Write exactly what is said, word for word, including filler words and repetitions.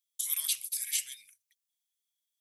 صغيرة عشان متتهريش منك.